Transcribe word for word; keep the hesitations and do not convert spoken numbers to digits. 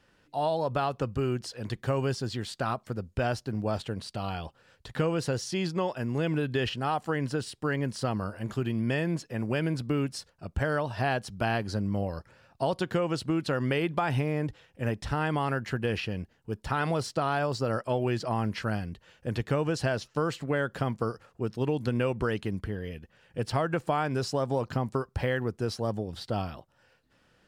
all about the boots, and Tecovas is your stop for the best in Western style. Tecovas has seasonal and limited edition offerings this spring and summer, including men's and women's boots, apparel, hats, bags, and more. All Tecovas boots are made by hand in a time-honored tradition with timeless styles that are always on trend. And Tecovas has first wear comfort with little to no break-in period. It's hard to find this level of comfort paired with this level of style.